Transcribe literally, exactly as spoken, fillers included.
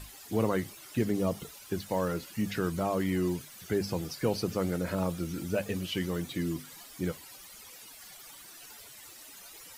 what am I giving up as far as future value based on the skill sets I'm going to have? Is, is that industry going to, you know,